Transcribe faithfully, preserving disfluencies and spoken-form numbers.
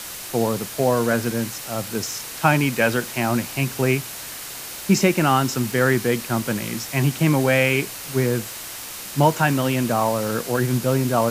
for the poor residents of this tiny desert town, Hinckley. He's taken on some very big companies, and he came away with multi-million dollar or even billion dollar